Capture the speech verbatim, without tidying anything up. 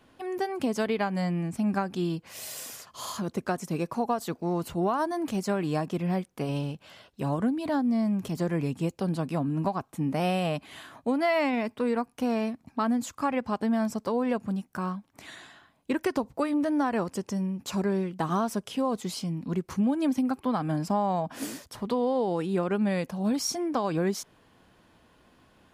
힘든 계절이라는 생각이 하, 여태까지 되게 커가지고 좋아하는 계절 이야기를 할 때 여름이라는 계절을 얘기했던 적이 없는 것 같은데 오늘 또 이렇게 많은 축하를 받으면서 떠올려 보니까 이렇게 덥고 힘든 날에 어쨌든 저를 낳아서 키워주신 우리 부모님 생각도 나면서 저도 이 여름을 더 훨씬 더 열심히